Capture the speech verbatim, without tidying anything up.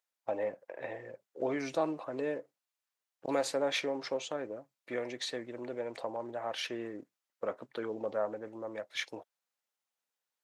Hani, eee, o yüzden, hani, bu mesela şey olmuş olsaydı, bir önceki sevgilimde benim tamamıyla her şeyi bırakıp da yoluma devam edebilmem yaklaşık